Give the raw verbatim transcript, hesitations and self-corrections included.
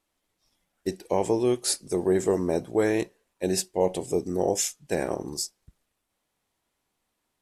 It overlooks the River Medway and is part of the North Downs.